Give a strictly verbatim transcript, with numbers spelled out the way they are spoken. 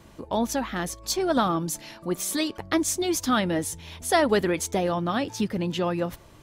also has two alarms with sleep and snooze timers, so whether it's day or night you can enjoy your